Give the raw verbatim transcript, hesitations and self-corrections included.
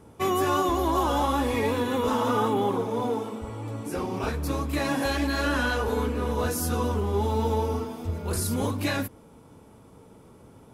زورتك هناء وسرور واسمك